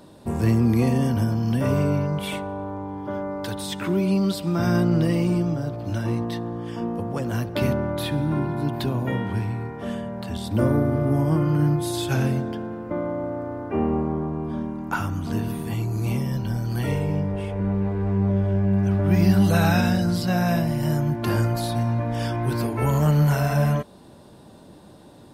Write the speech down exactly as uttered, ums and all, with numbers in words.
Living in an age that screams my name at night, but when I get to the doorway, there's no one inside. I'm living in an age I realize I am dancing with the one I